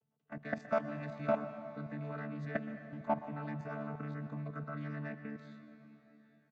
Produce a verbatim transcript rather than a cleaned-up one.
Aquesta alineació continua la vigent un cop finalitzada la present convocatòria de beques.